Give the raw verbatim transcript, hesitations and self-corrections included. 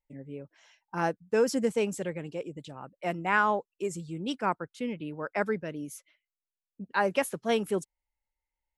interview. Uh, those are the things that are going to get you the job. And now is a unique opportunity where everybody's, I guess the playing field's